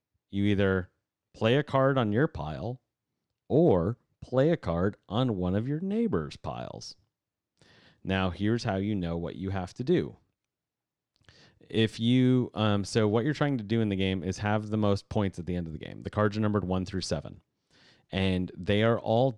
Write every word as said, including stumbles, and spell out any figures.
you either play a card on your pile or play a card on one of your neighbor's piles. Now, here's how you know what you have to do. If you, um, so what you're trying to do in the game is have the most points at the end of the game. The cards are numbered one through seven, and they are all